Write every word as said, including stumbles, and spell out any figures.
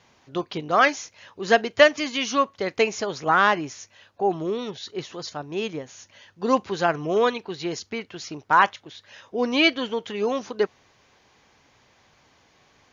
do que nós, os habitantes de Júpiter têm seus lares comuns e suas famílias, grupos harmônicos de espíritos simpáticos, unidos no triunfo de